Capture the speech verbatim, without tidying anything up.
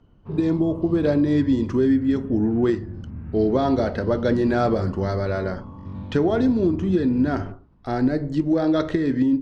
dembe okubeera n'ebintu ebibye ku lulwe oba ng'atabaganye n'abantu abalala. Tewali muntu yenna anaggyibwangako ebintu